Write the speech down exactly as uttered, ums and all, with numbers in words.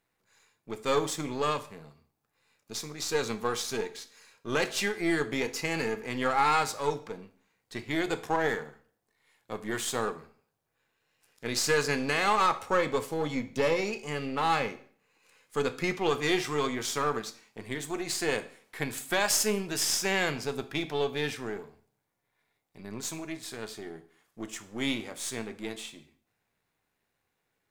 with those who love him. Listen to what he says in verse six. Let your ear be attentive and your eyes open to hear the prayer of your servant. And he says, and now I pray before you day and night for the people of Israel, your servants. And here's what he said, confessing the sins of the people of Israel. And then listen what he says here, which we have sinned against you.